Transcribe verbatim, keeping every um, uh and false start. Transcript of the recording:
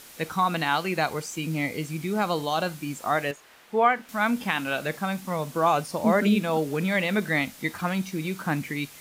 the commonality that we're seeing here is you do have a lot of these artists who aren't from Canada. They're coming from abroad. So already, you know, when you're an immigrant, you're coming to a new country.